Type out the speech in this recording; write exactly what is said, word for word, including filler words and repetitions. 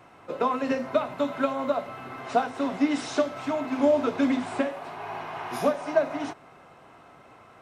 Dans l'Eden Park d'Auckland, face au vice-champion du monde deux mille sept, voici l'affiche.